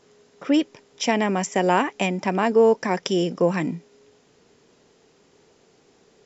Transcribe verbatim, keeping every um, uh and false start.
Crepe, Chana Masala and Tamago Kake Gohan.